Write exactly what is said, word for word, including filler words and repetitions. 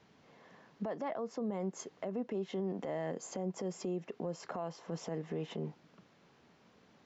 But that also meant every patient the centre saved was cause for celebration.